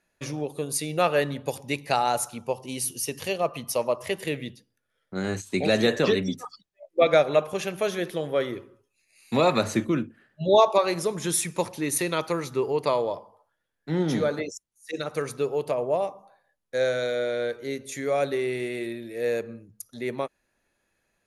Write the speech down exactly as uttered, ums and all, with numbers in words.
jours, comme c'est une arène, ils portent des casques, ils portent, ils- c'est très rapide, ça va très très vite. Ouais, c'était On fait gladiateur j'ai limite. une bagarre. La prochaine fois, je vais te l'envoyer. Ouais, bah c'est cool. Moi, par exemple, je supporte les Senators de Ottawa. Tu as Hmm. les Senators de Ottawa euh, et tu as les, euh, les